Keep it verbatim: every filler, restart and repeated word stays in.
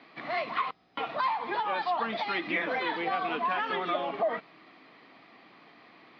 Yeah, Spring Street, Spring Street, we have an attack going on.